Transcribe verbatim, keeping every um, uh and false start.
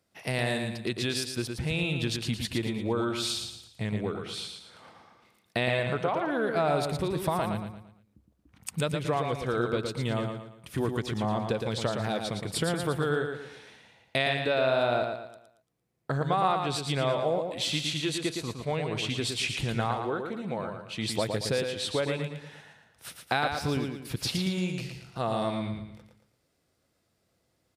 And it just, this pain just keeps getting worse and worse. And her daughter uh, is completely fine. Nothing's wrong with her, but, you know, if you work with your mom, definitely starting to have some concerns for her. And uh, her mom just, you know, she, she just gets to the point where she just, she cannot work anymore. She's, like I said, she's sweating, absolute fatigue, um,